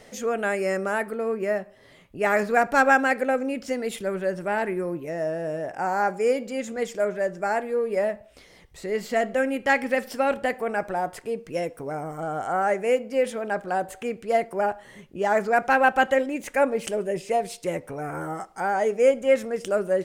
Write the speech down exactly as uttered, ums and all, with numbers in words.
Szło na je, magluje. Jak złapała maglownicy, myślą, że zwariuje. A widzisz, myślą, że zwariuje. Przyszedł do niej tak, że w czwartek ona placki piekła. A widzisz, ona placki piekła. Jak złapała patelniczkę, myślą, że się wściekła. A widzisz, myślą, że